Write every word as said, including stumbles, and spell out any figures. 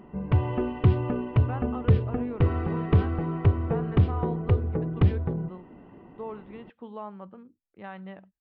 Ben arı arıyorum. O yüzden ben mesela aldığım gibi duruyor Kindle. Doğru düzgün hiç kullanmadım. Yani